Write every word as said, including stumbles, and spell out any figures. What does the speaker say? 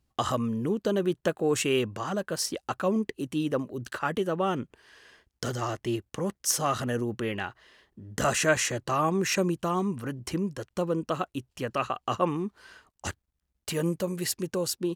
अहं नूतनवित्तकोषे बालकस्य अकौण्ट् इतीदम् उद्घाटितवान् तदा ते प्रोत्साहनरूपेण दशशतांशमितां वृद्धिं दत्तवन्तः इत्यतः अहम् अत्यन्तं विस्मितोऽस्मि।